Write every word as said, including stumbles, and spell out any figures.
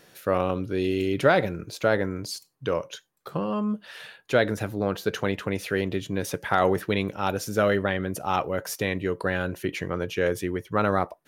from the Dragons, dragons dot com. Dragons have launched the twenty twenty-three Indigenous apparel with winning artist Zoe Raymond's artwork Stand Your Ground, featuring on the jersey, with runner-up